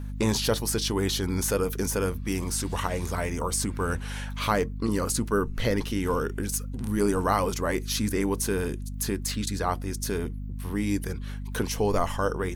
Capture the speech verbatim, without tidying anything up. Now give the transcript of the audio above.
in stressful situations instead of instead of being super high anxiety or super high, you know, super panicky or just really aroused, right? She's able to to teach these athletes to breathe and control that heart rate